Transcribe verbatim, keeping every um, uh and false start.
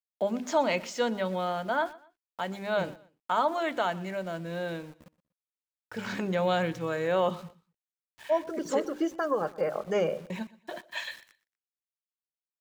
엄청 액션 영화나 아니면 네. 아무 일도 안 일어나는 그런 영화를 좋아해요. 어 근데 제 저도 비슷한 것 같아요. 네.